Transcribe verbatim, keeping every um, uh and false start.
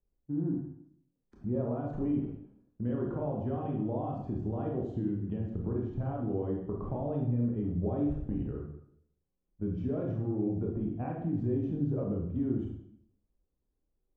Mm. Yeah, last week, you may recall, Johnny lost his libel suit against a British tabloid for calling him a wife-beater. The judge ruled that the accusations of abuse